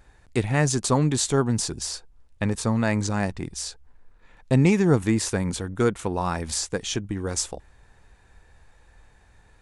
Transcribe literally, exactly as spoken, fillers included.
It has its own disturbances and its own anxieties, and neither of these things are good for lives that should be restful.